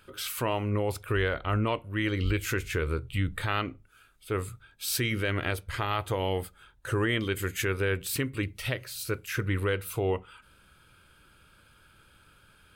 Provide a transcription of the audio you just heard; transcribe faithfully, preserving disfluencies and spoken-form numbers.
from North Korea are not really literature, that you can't sort of see them as part of Korean literature. They're simply texts that should be read for